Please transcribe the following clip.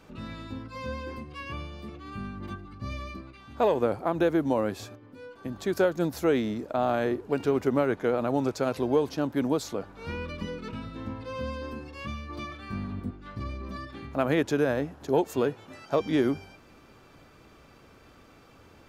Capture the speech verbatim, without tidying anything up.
Hello there, I'm David Morris. In two thousand three I went over to America and I won the title of World Champion Whistler. And I'm here today to hopefully help you